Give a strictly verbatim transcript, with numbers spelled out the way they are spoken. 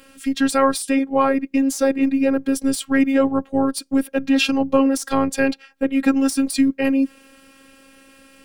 features our statewide Inside Indiana Business radio reports with additional bonus content that you can listen to any